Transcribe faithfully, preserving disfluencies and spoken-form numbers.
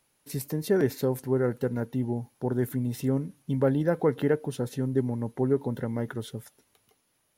La existencia de software alternativo, por definición, invalida cualquier acusación de monopolio contra Microsoft.